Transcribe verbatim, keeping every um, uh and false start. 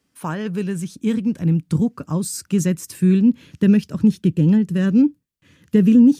Fall will er sich irgendeinem Druck ausgesetzt fühlen, der möchte auch nicht gegängelt werden, der will nicht